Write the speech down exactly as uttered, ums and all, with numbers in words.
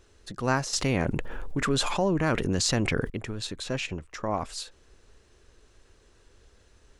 was a glass stand, which was hollowed out in the center into a succession of troughs.